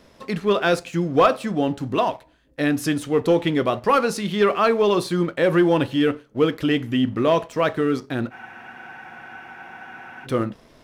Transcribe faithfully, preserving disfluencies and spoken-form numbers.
It will ask you what you want to block. And since we're talking about privacy here, I will assume everyone here will click the block trackers and turn